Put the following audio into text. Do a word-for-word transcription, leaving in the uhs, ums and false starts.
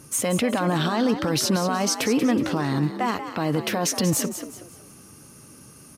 centered on a highly personalized treatment plan backed by the trust and support